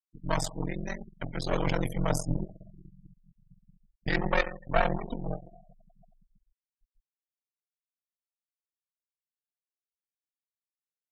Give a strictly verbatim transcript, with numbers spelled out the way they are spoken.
masculino, né? A pessoa gosta de filme assim. Ele vai, vai muito bom.